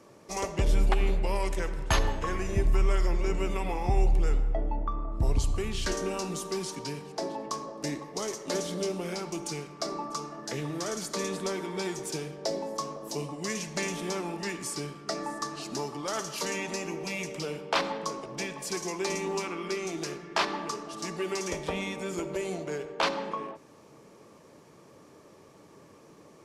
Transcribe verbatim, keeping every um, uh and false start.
My bitches lean ball capping. Alien feel like I'm living on my own planet. Bought a spaceship, now I'm a space cadet. Big white legend in my habitat. Aim right at stage like a laser tag. Fuck a rich bitch, having rich set. Smoke a lot of trees, need a weed plant. I did take on lean where the lean at. Sleeping on these G's is a beanbag.